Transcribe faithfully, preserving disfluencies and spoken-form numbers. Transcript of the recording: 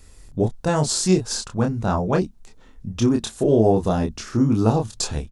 What thou seest when thou wake, do it for thy true love take.